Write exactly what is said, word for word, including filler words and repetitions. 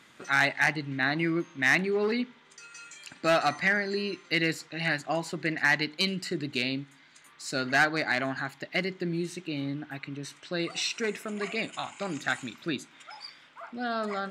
I added manu manually, but apparently it is it has also been added into the game, so that way I don't have to edit the music in. I can just play it straight from the game. Oh, don't attack me, please. La, la,